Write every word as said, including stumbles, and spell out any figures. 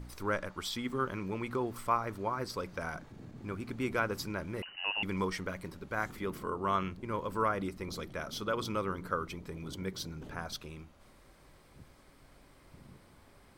threat at receiver. And when we go five wides like that, you know, he could be a guy that's in that mix. Even motion back into the backfield for a run, you know, a variety of things like that. So that was another encouraging thing, was Mixon in the pass game.